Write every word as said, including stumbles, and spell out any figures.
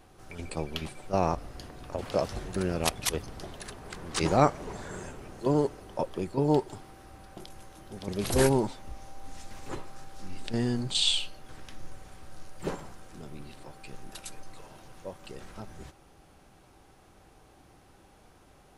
I think I'll leave that. I'll put a phone there actually. Do that. Go, up we go. Over we go. Defense. Maybe fucking, there we go. Fucking happy.